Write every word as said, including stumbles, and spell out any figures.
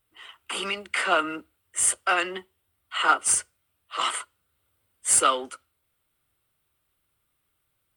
Aiming comes un has hath sold.